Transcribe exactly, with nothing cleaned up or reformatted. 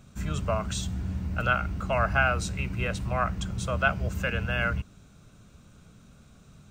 fuse box, and that car has A B S marked, so that will fit in there.